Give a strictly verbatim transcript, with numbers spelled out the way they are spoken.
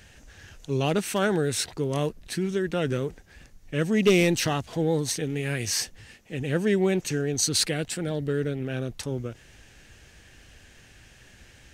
A lot of farmers go out to their dugout every day and chop holes in the ice, and every winter in Saskatchewan, Alberta, and Manitoba.